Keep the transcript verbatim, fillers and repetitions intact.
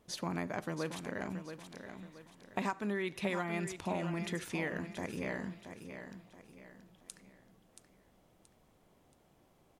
one I've ever lived through. I happened to read Kay Ryan's poem Winter Fear that year.